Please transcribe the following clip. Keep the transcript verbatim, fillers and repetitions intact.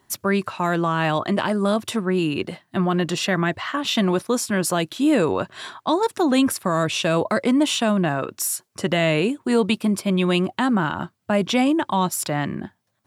It's Bree Carlile, and I love to read and wanted to share my passion with listeners like you. All of the links for our show are in the show notes. Today, we will be continuing Emma by Jane Austen.